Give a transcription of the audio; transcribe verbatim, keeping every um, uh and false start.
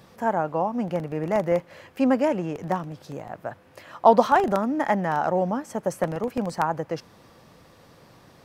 تراجع من جانب بلاده في مجال دعم كييف. أوضح أيضا أن روما ستستمر في مساعدة